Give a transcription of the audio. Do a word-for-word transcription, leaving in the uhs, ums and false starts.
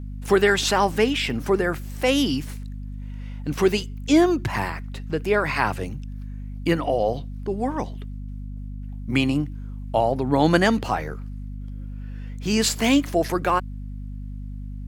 for their salvation, for their faith, and for the impact that they are having in all the world, meaning all the Roman Empire. He is thankful for God